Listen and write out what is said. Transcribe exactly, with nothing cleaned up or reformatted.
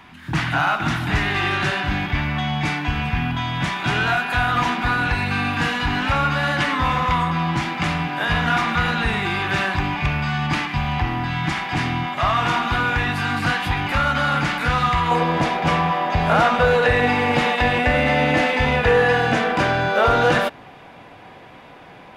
I've been feeling like I don't believe in love anymore, and I'm believing all of the reasons that you're gonna go. I'm believing.